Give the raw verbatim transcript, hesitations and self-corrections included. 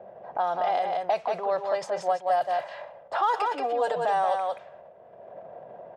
um, and, and Ecuador, places like that. Talk, if you would, about